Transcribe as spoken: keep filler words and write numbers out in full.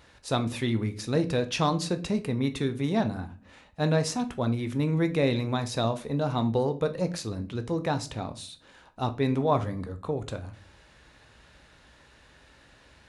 Some three weeks later, chance had taken me to Vienna, and I sat one evening regaling myself in a humble but excellent little Gasthaus up in the Warringer Quarter.